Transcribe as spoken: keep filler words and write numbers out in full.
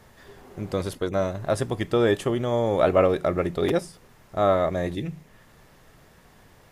Entonces, pues nada, hace poquito de hecho vino Álvaro, Alvarito Díaz a Medellín